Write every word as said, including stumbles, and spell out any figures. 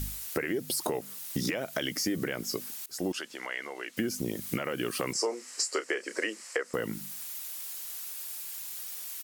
Привет, Псков! Я Алексей Брянцев. Слушайте мои новые песни на радио Шансон сто пять и три эф эм.